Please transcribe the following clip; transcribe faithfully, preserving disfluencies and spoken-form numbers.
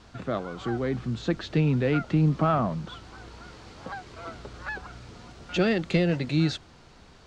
fellas who weighed from sixteen to eighteen pounds. Giant Canada geese